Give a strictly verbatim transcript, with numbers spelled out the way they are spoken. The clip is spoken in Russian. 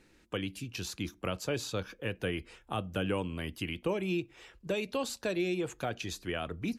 в политических процессах этой отдаленной территории, да и то скорее в качестве арбитра,